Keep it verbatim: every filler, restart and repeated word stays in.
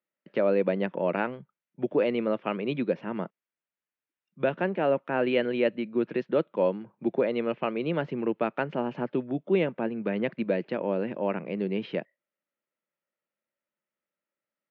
oleh banyak orang, buku Animal Farm ini juga sama. Bahkan kalau kalian lihat di goodreads dot com, buku Animal Farm ini masih merupakan salah satu buku yang paling banyak dibaca oleh orang Indonesia.